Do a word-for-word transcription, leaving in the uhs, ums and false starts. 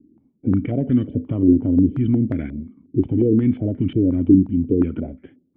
Encara que no acceptava l'academicisme imperant, posteriorment serà considerat un pintor lletrat.